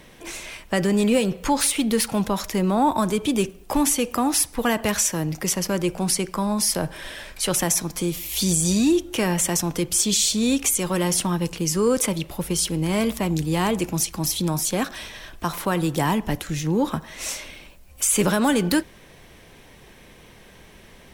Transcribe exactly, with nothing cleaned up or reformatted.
va donner lieu à une poursuite de ce comportement en dépit des conséquences pour la personne, que ce soit des conséquences sur sa santé physique, sa santé psychique, ses relations avec les autres, sa vie professionnelle, familiale, des conséquences financières, parfois légales, pas toujours. C'est vraiment les deux.